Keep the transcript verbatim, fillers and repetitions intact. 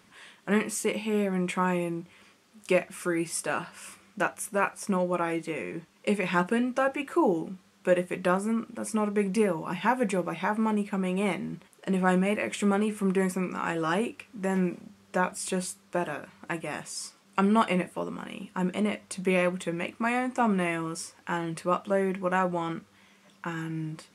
I don't sit here and try and get free stuff. That's that's not what I do. If it happened, that'd be cool. But if it doesn't, that's not a big deal. I have a job, I have money coming in. And if I made extra money from doing something that I like, then that's just better, I guess. I'm not in it for the money. I'm in it to be able to make my own thumbnails and to upload what I want and